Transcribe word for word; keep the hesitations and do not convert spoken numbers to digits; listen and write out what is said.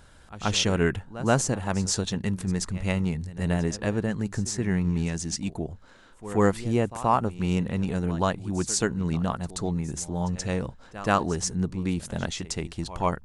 I shuddered, less at having such an infamous companion than at his evidently considering me as his equal, for if he had thought of me in any other light he would certainly not have told me this long tale, doubtless in the belief that I should take his part.